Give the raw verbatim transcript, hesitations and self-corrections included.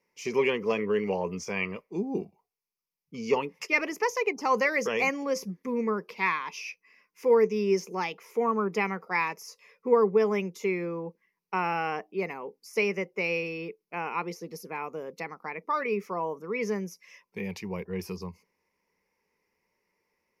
She's looking at Glenn Greenwald and saying, ooh, yoink. Yeah, but as best I can tell, there is right? endless boomer cash for these, like, former Democrats who are willing to, uh, you know, say that they uh, obviously disavow the Democratic Party for all of the reasons. The anti-white racism.